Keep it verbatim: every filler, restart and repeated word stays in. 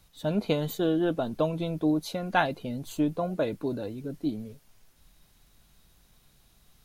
神田是日本东京都千代田区东北部的一个地名。